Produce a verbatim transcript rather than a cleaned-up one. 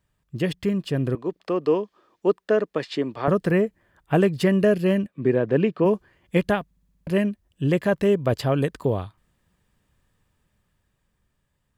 ᱡᱟᱥᱴᱤᱱ ᱪᱚᱱᱫᱨᱚᱜᱩᱯᱛᱚ ᱫᱚ ᱩᱛᱛᱚᱨᱼᱯᱚᱥᱪᱤᱢ ᱵᱷᱟᱨᱚᱛ ᱨᱮ ᱟᱞᱮᱠᱡᱟᱱᱰᱟᱨ ᱨᱮᱱ ᱵᱤᱨᱟᱹᱫᱟᱹᱞᱤ ᱠᱚ ᱮᱴᱟᱜ ᱯᱟᱹᱨᱤᱥ ᱨᱮᱱ ᱞᱮᱠᱟᱛᱮᱭ ᱵᱟᱪᱷᱟᱣ ᱞᱮᱫ ᱠᱚᱣᱟ ᱾